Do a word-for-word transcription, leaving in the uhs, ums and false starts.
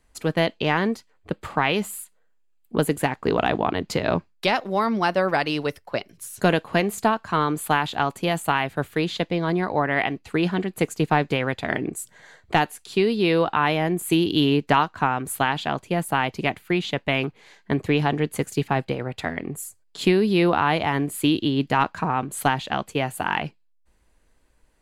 with it, and the price was exactly what I wanted to. Get warm weather ready with Quince. Go to quince.com slash LTSI for free shipping on your order and three sixty-five day returns. That's Q-U-I-N-C-E dot com slash LTSI to get free shipping and three sixty-five day returns. Q-U-I-N-C-E dot com slash LTSI.